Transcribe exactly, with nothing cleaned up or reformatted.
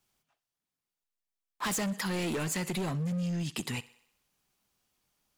화장터에 여자들이 없는 이유이기도 했고